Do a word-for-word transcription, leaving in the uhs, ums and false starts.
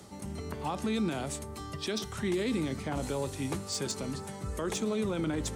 Oddly enough, just creating accountability systems virtually eliminates